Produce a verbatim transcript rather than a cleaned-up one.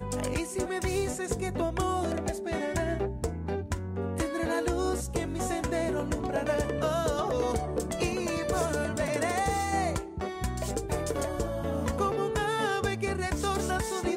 Y si me dices que tu amor me esperará, tendré la luz que mi sendero alumbrará. Oh, y volveré como un ave que retorna a su nido.